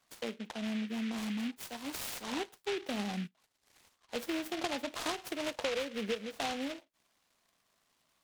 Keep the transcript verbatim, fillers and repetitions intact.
فکر میکنم میگم با من چقدر شب بودم. اگه میگم که مثلا پرد شدم کره دیگه، میفهمین؟